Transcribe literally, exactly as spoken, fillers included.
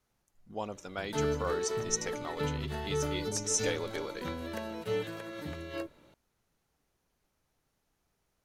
One of the major pros of this technology is its scalability.